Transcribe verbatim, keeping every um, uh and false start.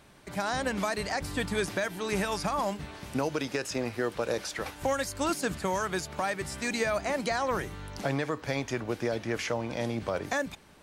Khan invited Extra to his Beverly Hills home. Nobody gets in here but Extra. For an exclusive tour of his private studio and gallery. I never painted with the idea of showing anybody. And